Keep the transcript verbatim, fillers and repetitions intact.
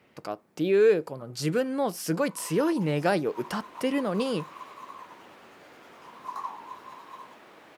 とかっていうこの自分のすごい強い願いを歌ってるのに